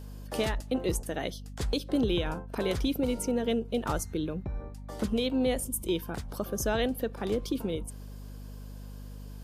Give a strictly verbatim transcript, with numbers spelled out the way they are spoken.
Care in Österreich. Ich bin Lea, Palliativmedizinerin in Ausbildung. Und neben mir sitzt Eva, Professorin für Palliativmedizin.